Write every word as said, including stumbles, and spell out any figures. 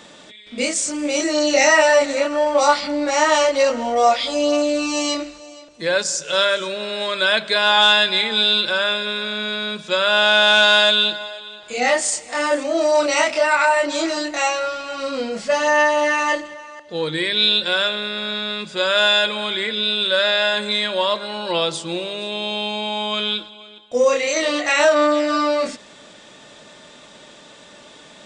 بسم الله الرحمن الرحيم يسألونك عن الأنفال يسألونك عن الأنفال قل الأنفال لله والرسول قل الأنفال